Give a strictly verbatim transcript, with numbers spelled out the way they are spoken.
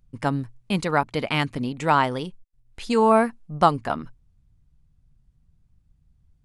"Bunkum," interrupted Anthony dryly. "Pure bunkum."